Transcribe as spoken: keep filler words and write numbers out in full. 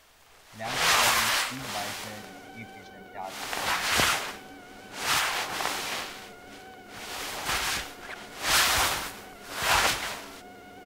Lernst du die Spielweise üblichen Theater.